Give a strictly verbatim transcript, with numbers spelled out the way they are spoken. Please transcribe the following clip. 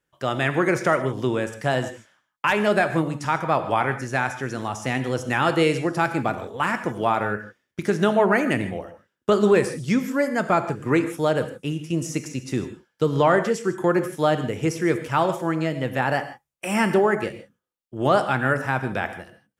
Um, and we're going to start with Louis, because I know that when we talk about water disasters in Los Angeles nowadays, we're talking about a lack of water because no more rain anymore. But Louis, you've written about the Great Flood of eighteen sixty-two, the largest recorded flood in the history of California, Nevada, and Oregon. What on earth happened back then?